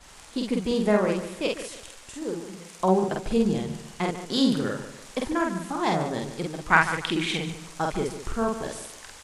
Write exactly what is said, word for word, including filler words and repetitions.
He could be very fixed, too, in his own opinion, and eager, if not violent, in the prosecution of his purpose.